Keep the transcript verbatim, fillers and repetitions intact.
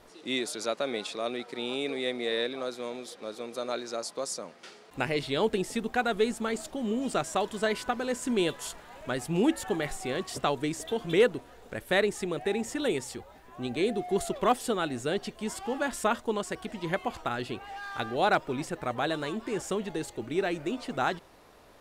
Isso, exatamente. Lá no ICRIM, no I M L, nós vamos, nós vamos analisar a situação. Na região tem sido cada vez mais comuns assaltos a estabelecimentos, mas muitos comerciantes, talvez por medo, preferem se manter em silêncio. Ninguém do curso profissionalizante quis conversar com nossa equipe de reportagem. Agora a polícia trabalha na intenção de descobrir a identidade